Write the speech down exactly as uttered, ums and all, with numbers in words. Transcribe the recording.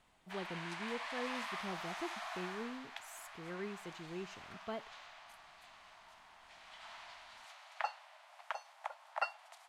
like a media craze, because that's a very scary situation. But